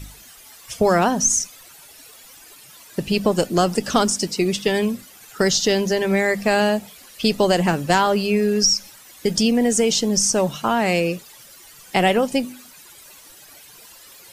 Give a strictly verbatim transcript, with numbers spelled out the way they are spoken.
for us, the people that love the Constitution, Christians in America, people that have values. The demonization is so high, and I don't think